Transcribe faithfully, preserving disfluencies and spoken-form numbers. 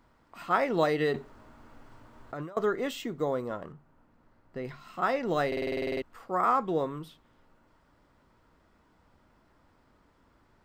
highlighted another issue going on. They highlighted problems